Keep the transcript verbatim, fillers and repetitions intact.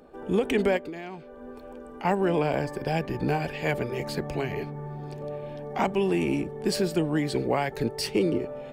Looking back now, I realized that I did not have an exit plan. I believe this is the reason why I continue